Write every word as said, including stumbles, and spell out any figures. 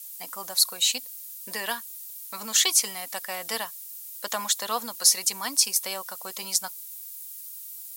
колдовской щит дыра. Внушительная такая дыра, потому что ровно посреди мантии стоял какой-то незнакомый